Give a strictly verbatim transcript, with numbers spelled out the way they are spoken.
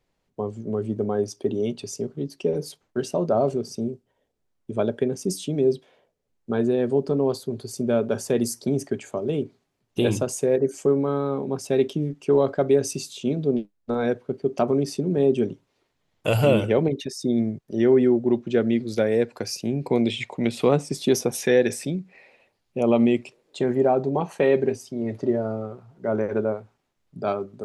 uma, uma vida mais experiente, assim, eu acredito que é super saudável, assim, e vale a pena assistir mesmo. Mas é, voltando ao assunto, assim, da, da série Skins que eu te falei, essa Sim. série foi uma, uma série que, que eu acabei assistindo na época que eu tava no ensino médio ali. E Aham. realmente, assim, eu e o grupo de amigos da época, assim, quando a gente começou a assistir essa série, assim, ela meio que tinha virado uma febre, assim, entre a galera da, da, da